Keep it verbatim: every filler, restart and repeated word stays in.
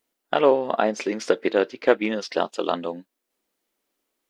Hallo, eins links, der Peter, die Kabine ist klar zur Landung.